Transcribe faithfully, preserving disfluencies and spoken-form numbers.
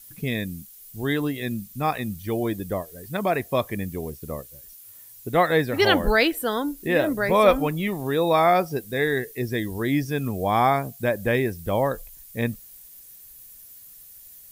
you can really in, not enjoy the dark days. Nobody fucking enjoys the dark days. The dark days are hard. You can hard. embrace them. You yeah, can embrace but them. When you realize that there is a reason why that day is dark, and